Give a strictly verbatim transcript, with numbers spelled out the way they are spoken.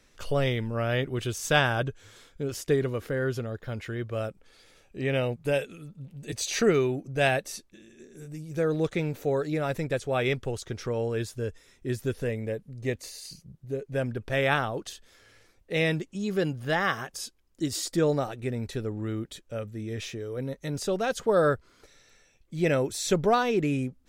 claim, right? Which is sad, the state of affairs in our country. But, you know, that it's true that they're looking for, you know, I think that's why impulse control is the is the thing that gets the, them to pay out. And even that is still not getting to the root of the issue. And and so that's where, you know, sobriety